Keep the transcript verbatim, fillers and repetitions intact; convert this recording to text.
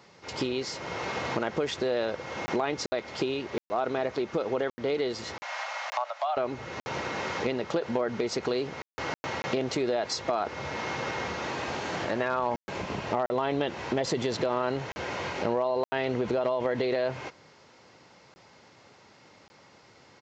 keys. When I push the line select key, it will automatically put whatever data is on the bottom in the clipboard basically into that spot. And now our alignment message is gone and we're all aligned. We've got all of our data.